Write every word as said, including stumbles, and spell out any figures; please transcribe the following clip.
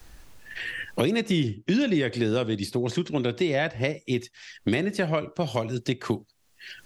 Og en af de yderligere glæder ved de store slutrunder, det er at have et managerhold på holdet punktum d k.